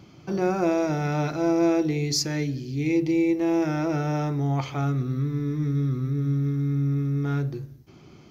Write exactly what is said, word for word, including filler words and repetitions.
على آل سيدنا محمد.